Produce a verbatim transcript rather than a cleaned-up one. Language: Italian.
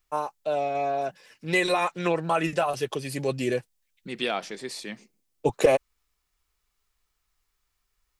uh, nella normalità, se così si può dire. Mi piace, sì sì. Ok.